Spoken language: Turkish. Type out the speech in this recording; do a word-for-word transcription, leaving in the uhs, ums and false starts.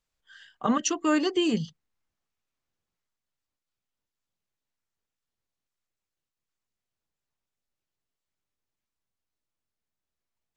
Ama çok öyle değil.